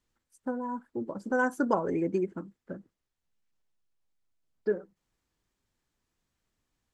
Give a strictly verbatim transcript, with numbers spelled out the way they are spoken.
斯特拉夫堡，斯特拉斯堡的一个地方。对对。